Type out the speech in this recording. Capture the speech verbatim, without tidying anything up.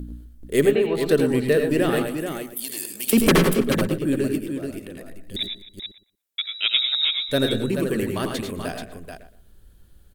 Emily oyster உள்ளிட்ட பிற ஆய்வுகள் மதிப்பீடு தனது முடிவுகளை மாற்றிக் கொண்டார்.